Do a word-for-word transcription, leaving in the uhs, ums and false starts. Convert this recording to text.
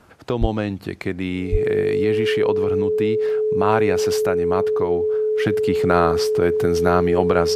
V tom momente, kedy Ježiš je odvrhnutý, Mária sa stane matkou všetkých nás. To je ten známy obraz